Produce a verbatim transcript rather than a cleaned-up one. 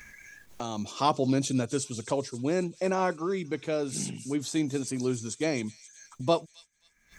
Um, Heupel mentioned that this was a culture win, and I agree because we've seen Tennessee lose this game. But